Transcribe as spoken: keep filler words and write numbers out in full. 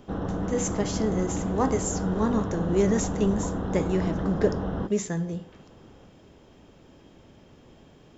This question is, what is one of the weirdest things that you have Googled recently?